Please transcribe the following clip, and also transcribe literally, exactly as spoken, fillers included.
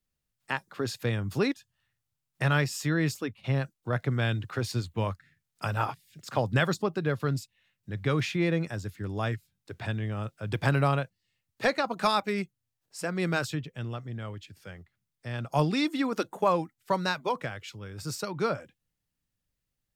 at Chris Van Vliet. And I seriously can't recommend Chris's book enough. It's called Never Split the Difference, Negotiating as if your life depending on, uh, depended on it. Pick up a copy, send me a message, and let me know what you think. And I'll leave you with a quote from that book, actually. This is so good.